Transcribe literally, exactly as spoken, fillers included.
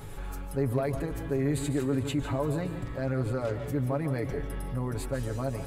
They've liked it. They used to get really cheap housing, and it was a good money maker. Nowhere to spend your money.